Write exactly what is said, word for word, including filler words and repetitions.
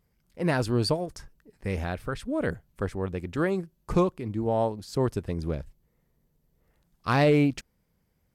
And as a result, they had fresh water. Fresh water they could drink, cook, and do all sorts of things with. I